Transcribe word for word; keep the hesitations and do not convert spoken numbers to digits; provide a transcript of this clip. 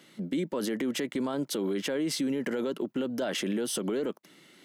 बी पॉझिटिव्हचे किमान चव्वेचाळीस युनिट रगत उपलब्ध आशिल्ल्यो सगळ्यो रक्त